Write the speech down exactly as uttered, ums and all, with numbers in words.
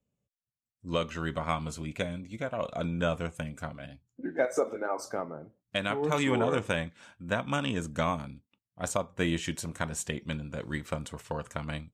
luxury Bahamas weekend, you got a, another thing coming. You got something else coming. And I'll tell you another thing. That money is gone. I saw that they issued some kind of statement and that refunds were forthcoming.